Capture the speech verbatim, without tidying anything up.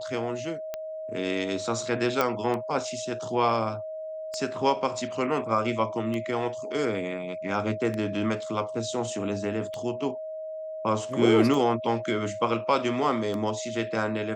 entrer en jeu. Et ça serait déjà un grand pas si ces trois, ces trois parties prenantes arrivent à communiquer entre eux et, et arrêter de, de mettre la pression sur les élèves trop tôt. Parce Ouais, que ouais, nous, en tant que, je parle pas de moi, mais moi aussi j'étais un élève